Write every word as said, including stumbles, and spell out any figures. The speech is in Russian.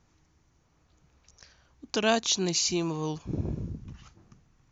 утраченный символ